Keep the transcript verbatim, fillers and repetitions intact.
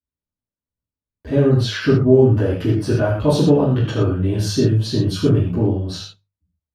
Parents should warn their kids about possible undertow near sieves in swimming pools.